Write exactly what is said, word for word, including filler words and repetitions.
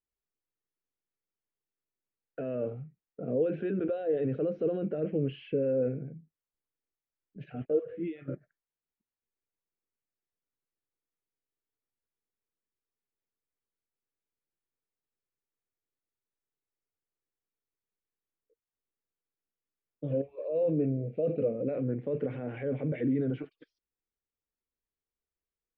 اه. هو الفيلم بقى يعني خلاص طالما انت عارفه، مش مش هطول فيه يعني. هو اه من فترة، لا من فترة ح- حلو، حبة حلوين انا شفت.